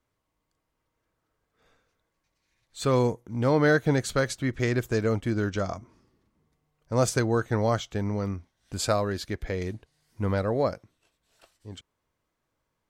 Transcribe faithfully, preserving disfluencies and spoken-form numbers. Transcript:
So no American expects to be paid if they don't do their job. Unless they work in Washington when the salaries get paid, no matter what.